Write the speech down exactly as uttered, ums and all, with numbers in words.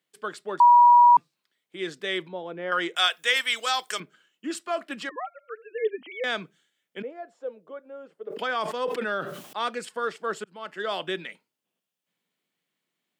Pittsburgh Sports. He is Dave Molinari. Uh, Davey, welcome. You spoke to Jim Rutherford today, the G M, and he had some good news for the playoff opener, August first versus Montreal, didn't he?